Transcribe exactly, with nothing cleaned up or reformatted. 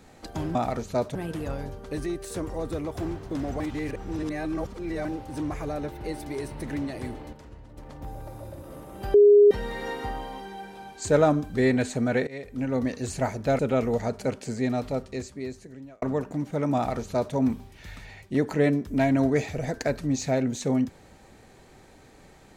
أرسطو راديو إذا تسمعوا ذلكم بموبايل نيانو ليان زم حلالف إس بي إس تقرينيا إيو سلام بين سمرئ نلومي إسراح دار تدالو حتى ارتزيناتات إس بي إس تقرينيا أربولكم فلما أرسطوهم يوكرين ناينوويح رحقات ميسايل بسوين